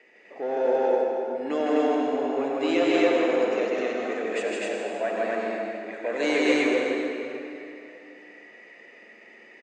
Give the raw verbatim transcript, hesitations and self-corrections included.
Con un buen día, espero que ya se acompañe mejor día.